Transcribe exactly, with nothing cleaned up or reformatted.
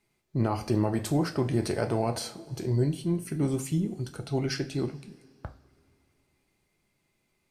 Nach dem Abitur studierte er dort und in München Philosophie und Katholische Theologie.